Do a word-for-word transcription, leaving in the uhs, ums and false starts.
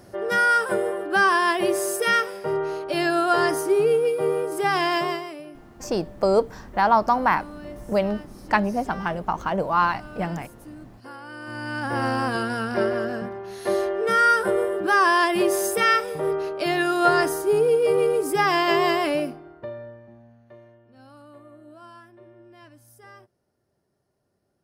ฉีดปุ๊บแล้วเราต้องแบบเว้นการมีเพศสัมพันธ์หรือเปล่าคะหรือว่ายังไง